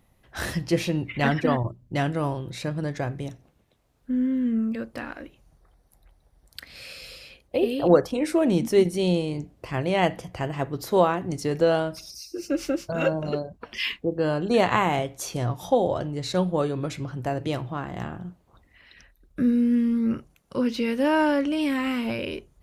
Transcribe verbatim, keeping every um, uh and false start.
就是两种两种身份的转变。嗯，有道理。哎，诶，我听说你最近谈恋爱谈谈的还不错啊，你觉得，呃，这个恋爱前后你的生活有没有什么很大的变化呀？嗯，我觉得恋爱。